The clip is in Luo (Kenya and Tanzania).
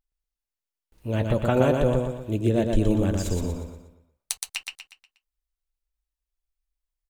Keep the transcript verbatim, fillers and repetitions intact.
Ng'ato ka ng'ato nigi ratiro mar somo.